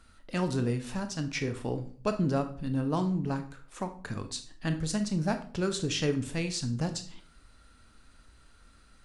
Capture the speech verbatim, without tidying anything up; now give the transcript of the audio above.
Elderly, fat and cheerful, buttoned up in a long black frock coat, and presenting that closely shaven face and that